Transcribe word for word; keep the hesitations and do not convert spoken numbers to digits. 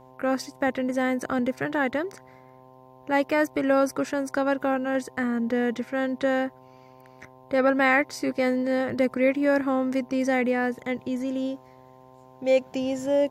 cross-stitch pattern designs on different items like as pillows, cushions, cover corners, and uh, different uh, table mats. You can uh, decorate your home with these ideas and easily make these uh,